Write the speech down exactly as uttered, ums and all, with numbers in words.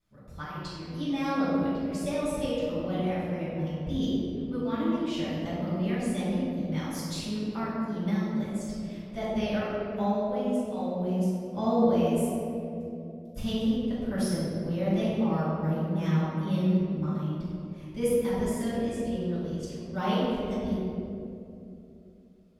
reply to your email or go to your sales page or whatever it might be, we want to make sure that when we are sending emails to our email list, that they are always, always, always taking the person where they are right now in mind. This episode is being released right at the beginning